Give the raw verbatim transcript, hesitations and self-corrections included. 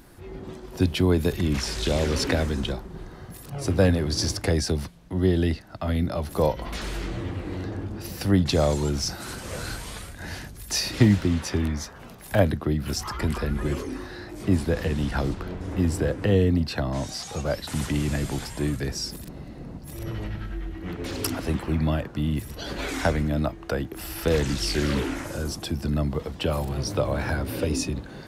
The joy that is Java Scavenger. So then it was just a case of, really, I mean, I've got three Jawas, two B twos, and a Grievous to contend with. Is there any hope? Is there any chance of actually being able to do this? I think we might be having an update fairly soon as to the number of Jawas that I have facing